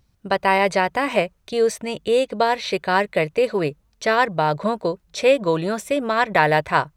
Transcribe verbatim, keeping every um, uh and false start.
बताया जाता है कि उसने एक बार शिकार करते हुए चार बाघों को छह गोलियों से मार डाला था।